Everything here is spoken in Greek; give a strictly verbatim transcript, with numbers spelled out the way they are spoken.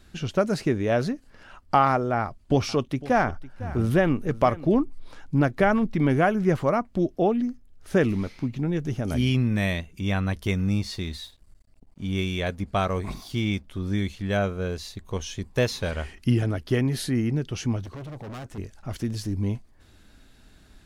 σωστά τα σχεδιάζει, αλλά ποσοτικά, ποσοτικά δεν επαρκούν δεν... να κάνουν τη μεγάλη διαφορά που όλοι θέλουμε, που η κοινωνία έχει ανάγκη. Είναι οι ανακαινήσεις, η αντιπαροχή του δύο χιλιάδες είκοσι τέσσερα? Η ανακαίνιση είναι το σημαντικότερο κομμάτι αυτή τη στιγμή.